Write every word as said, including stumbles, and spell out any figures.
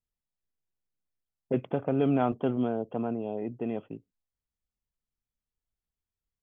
انت كلمني عن ترم تمانية، ايه الدنيا فيه؟